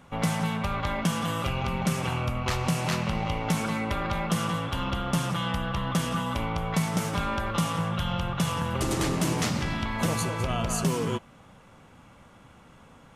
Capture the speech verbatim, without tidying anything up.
Красота свой.